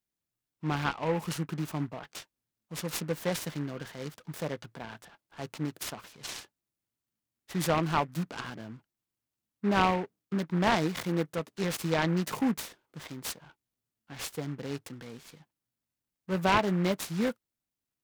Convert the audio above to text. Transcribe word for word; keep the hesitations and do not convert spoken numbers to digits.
Maar haar ogen zoeken die van Bart, alsof ze bevestiging nodig heeft om verder te praten. Hij knikt zachtjes. Suzanne haalt diep adem. Nou, met mij ging het dat eerste jaar niet goed, begint ze. Haar stem breekt een beetje. We waren net hier